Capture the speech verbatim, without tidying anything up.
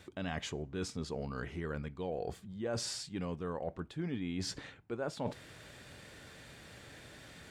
an actual business owner here in the Gulf. Yes, you know, there are opportunities, but that's not